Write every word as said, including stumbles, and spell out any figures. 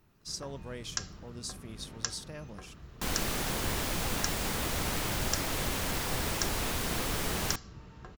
celebration or this feast was established.